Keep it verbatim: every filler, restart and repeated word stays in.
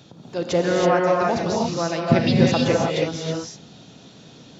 the general one, like the more specific one, like you can meet the subject questions.